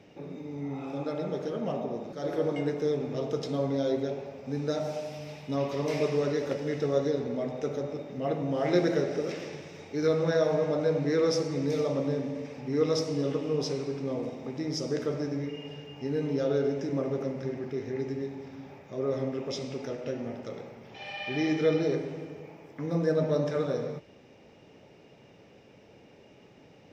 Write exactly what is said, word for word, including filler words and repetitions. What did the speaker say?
ನೋಂದಣಿ ಬೇಕಾದ್ರೆ ಮಾಡ್ಕೋಬೋದು. ಕಾರ್ಯಕ್ರಮ ನಿಮಿತ್ತ ಭಾರತ ಚುನಾವಣಾ ಆಯೋಗದಿಂದ ನಾವು ಕ್ರಮಬದ್ಧವಾಗಿ ಕಟ್ಟುನಿಟ್ಟವಾಗಿ ಮಾಡ್ತಕ್ಕಂಥ ಮಾಡಿ ಮಾಡಲೇಬೇಕಾಗ್ತದೆ. ಇದನ್ನು ಅವರು ಮೊನ್ನೆ ಬಿ ಎಲ್ ಎಸ್ ಇನ್ನೇಳ ಮೊನ್ನೆ ಬಿ ಎಲ್ ಎಸ್ ಎಲ್ಲರನ್ನೂ ಸೇರಿಬಿಟ್ಟು ನಾವು ಮೀಟಿಂಗ್ ಸಭೆ ಕರೆದಿದ್ದೀವಿ. ಏನೇನು ಯಾವ್ಯಾವ ರೀತಿ ಮಾಡಬೇಕಂತ ಹೇಳಿಬಿಟ್ಟು ಹೇಳಿದ್ದೀವಿ. ಅವರು ಹಂಡ್ರೆಡ್ ಪರ್ಸೆಂಟು ಕರೆಕ್ಟಾಗಿ ಮಾಡ್ತಾರೆ. ಇಡೀ ಇದರಲ್ಲಿ ಇನ್ನೊಂದು ಏನಪ್ಪ ಅಂತ ಹೇಳಿದ್ರೆ